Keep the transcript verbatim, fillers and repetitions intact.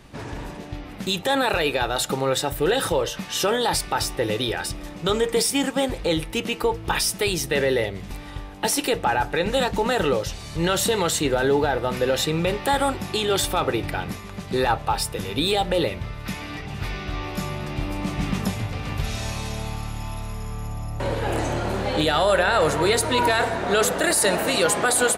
Y tan arraigadas como los azulejos son las pastelerías, donde te sirven el típico pastéis de Belém. Así que para aprender a comerlos, nos hemos ido al lugar donde los inventaron y los fabrican, la Pastelería Belém. Y ahora os voy a explicar los tres sencillos pasos